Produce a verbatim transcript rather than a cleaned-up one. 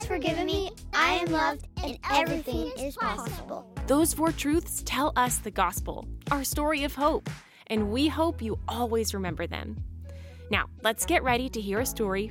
for giving me, I am loved, and everything is possible. Those four truths tell us the gospel, our story of hope, and we hope you always remember them. Now, let's get ready to hear a story